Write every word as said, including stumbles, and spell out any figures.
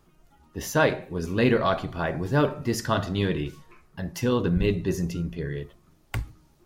The site was later occupied without discontinuity until the mid-Byzantine period.